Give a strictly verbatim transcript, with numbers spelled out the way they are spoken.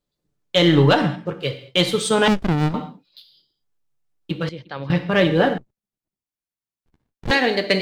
el lugar, porque es su zona de trabajo y pues si estamos es para ayudar. Claro, independientemente